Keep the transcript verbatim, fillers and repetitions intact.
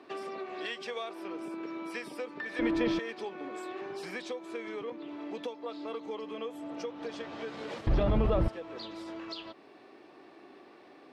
İyi ki varsınız. Siz sırf bizim için şehit oldunuz. Sizi çok seviyorum. Bu toprakları korudunuz. Çok teşekkür ediyorum. Canımız askerlerimiz.